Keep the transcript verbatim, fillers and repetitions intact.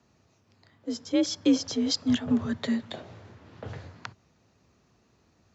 здесь и здесь не работает